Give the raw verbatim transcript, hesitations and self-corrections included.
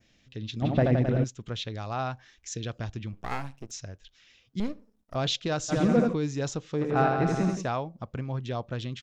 que a gente não pegue trânsito para chegar lá, que seja perto de um parque, etcétera. E eu acho que a segunda coisa, e essa foi a essencial, a primordial para a gente,